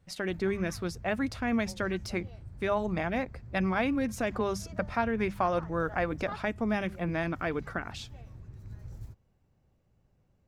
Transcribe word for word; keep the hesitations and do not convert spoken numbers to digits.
started doing this was every time I started to feel manic, and my mood cycles, the pattern they followed were I would get hypomanic and then I would crash.